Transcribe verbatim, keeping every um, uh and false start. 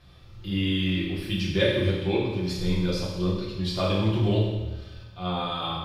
E o feedback, o retorno que eles têm dessa planta aqui no estado é muito bom. A